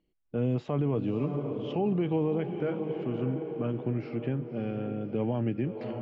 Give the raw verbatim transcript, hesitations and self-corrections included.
Ee, Saliba diyorum. Sol bek olarak da sözüm ben konuşurken ee, devam edeyim.